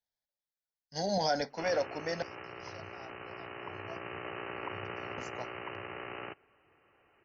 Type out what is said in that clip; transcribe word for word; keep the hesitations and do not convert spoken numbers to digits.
Ntumuhane kubera kumena idirishya. Ntabwo akunda kubiryozwa.